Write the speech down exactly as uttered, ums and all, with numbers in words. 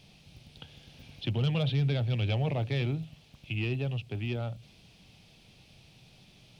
Si ponemos la siguiente canción, nos llamó Raquel y ella nos pedía